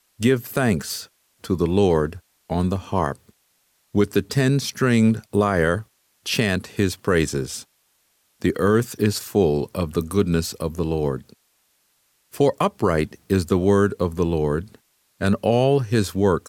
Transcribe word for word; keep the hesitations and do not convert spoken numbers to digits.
Give thanks to the Lord on the harp. With the ten-stringed lyre, chant his praises. The earth is full of the goodness of the Lord. For upright is the word of the Lord, and all his work